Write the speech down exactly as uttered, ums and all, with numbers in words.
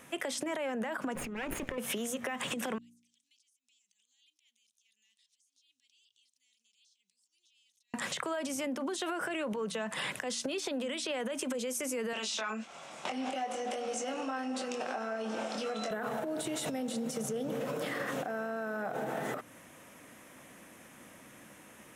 Кашны райондах математика, физика, информатика. Школа дизен тубы жава харю болжа. Кашни шандиры жаяда типажесіз йодараша. Олимпиада дализем манжын евардарах получиш, менжін тизень.